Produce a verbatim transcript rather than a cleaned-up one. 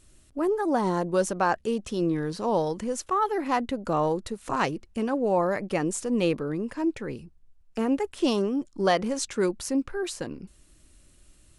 When the lad was about eighteen years old, his father had to go to fight in a war against a neighboring country, and the king led his troops in person.